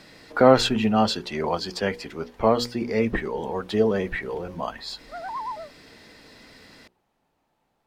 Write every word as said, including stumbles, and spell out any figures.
Carcinogenicity was detected with parsley apule or dill apule in mice.